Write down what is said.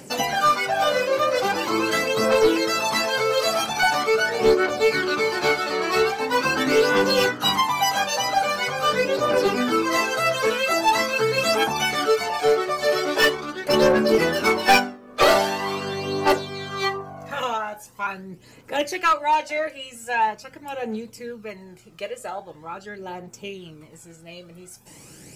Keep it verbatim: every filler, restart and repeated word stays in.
it's fun. Gotta check out Roger. He's uh, check him out on YouTube and get his album. Roger Lantane is his name, and he's